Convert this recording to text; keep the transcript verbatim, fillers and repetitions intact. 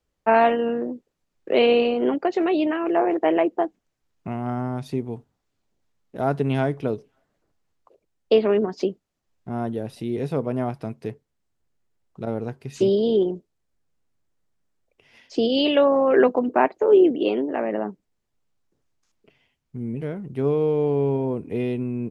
Al, eh, nunca se me ha llenado, la verdad, el iPad. Ah, sí, pues. Ah, tenías iCloud. Eso mismo, sí. Ah, ya, sí, eso apaña bastante. La verdad es que sí. Sí, sí, lo, lo comparto y bien, la verdad. Mira, yo en,